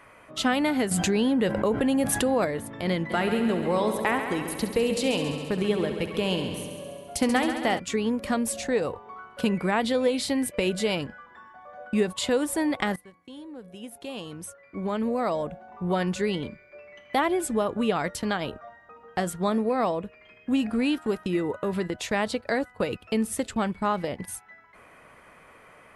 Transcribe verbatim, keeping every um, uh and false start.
China has dreamed of opening its doors and inviting the world's athletes to Beijing for the Olympic Games. Tonight, that dream comes true. Congratulations, Beijing! You have chosen as the theme of these games, One World, One Dream. That is what we are tonight. As One World, we grieve with you over the tragic earthquake in Sichuan province.